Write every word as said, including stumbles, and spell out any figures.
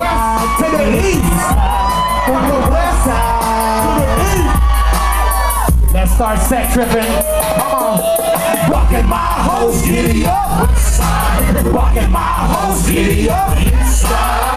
To the east, from the west side, to the east. Let's start set tripping. Come on. Rockin' my hoes, giddy up. Rockin' my hoes, giddy up.